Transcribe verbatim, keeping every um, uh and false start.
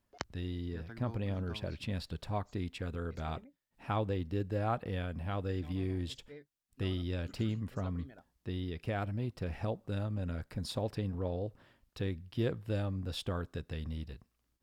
The uh, company owners had a chance to talk to each other about how they did that and how they've used the uh, team from the academy to help them in a consulting role to give them the start that they needed.